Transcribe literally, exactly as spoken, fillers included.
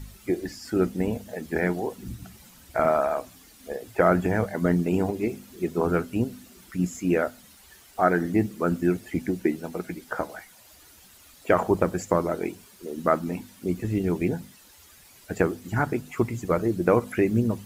कि इस सूरत में जो है वो चार्ज जो है अमेंड नहीं होंगे। ये दो हज़ार तीन पी सी आर एल जिद one zero three to page number पे लिखा हुआ है। चाकू पिस्तौल आ गई बाद में, नीचे चीज हो गई ना। अच्छा, यहाँ पे एक छोटी सी बात है, विदाउट फ्रेमिंग ऑफ